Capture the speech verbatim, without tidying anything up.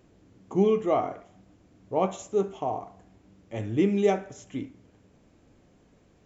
Gul Drive Rochester Park and Lim Liak Street